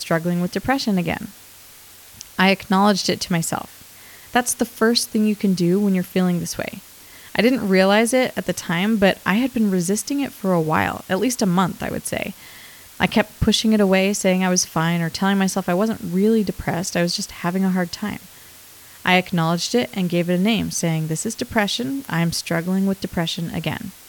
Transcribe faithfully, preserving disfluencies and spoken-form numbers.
struggling with depression again. I acknowledged it to myself. That's the first thing you can do when you're feeling this way. I didn't realize it at the time, but I had been resisting it for a while, at least a month, I would say. I kept pushing it away, saying I was fine or telling myself I wasn't really depressed, I was just having a hard time. I acknowledged it and gave it a name, saying, "This is depression. I'm struggling with depression again."